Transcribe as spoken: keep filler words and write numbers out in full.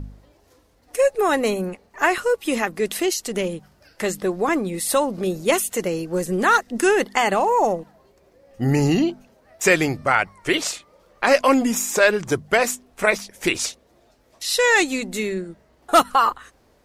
Good morning. I hope you have good fish today, because the one you sold me yesterday was not good at all. Me? Selling bad fish? I only sell the best fresh fish. Sure you do. Ha ha!